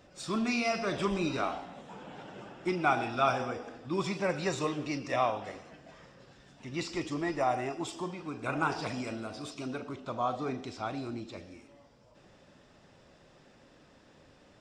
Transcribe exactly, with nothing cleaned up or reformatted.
सुन्नी है तो जुम्मी जा। इन्ना लिल्लाहि व दूसरी तरफ ये जुल्म की इंतहा हो गई कि जिसके चुमे जा रहे हैं उसको भी कोई डरना चाहिए अल्लाह से, उसके अंदर कुछ तवाज़ो इंकिसारी होनी चाहिए।